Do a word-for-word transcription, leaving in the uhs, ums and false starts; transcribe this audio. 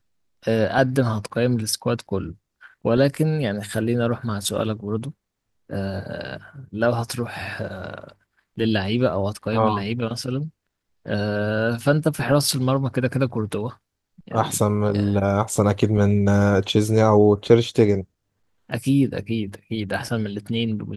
آه، قد ما هتقيم السكواد كله. ولكن يعني خلينا نروح مع سؤالك برضو. آه، لو هتروح آه، للعيبة أو هتقيم اه، اللعيبة مثلا، آه، فأنت في حراسة المرمى كده كده كورتوا يعني. احسن من ال- آه، احسن اكيد من آه، تشيزني او تشيرشتيجن. أكيد أكيد أكيد أحسن من الاتنين